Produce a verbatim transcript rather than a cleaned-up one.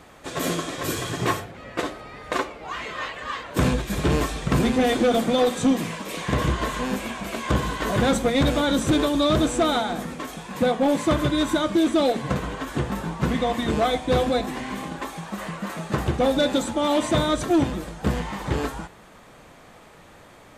We came here to blow too. And that's for anybody sitting on the other side that wants some of this after it's over. We gonna be right there with you. Don't let the small size fool you.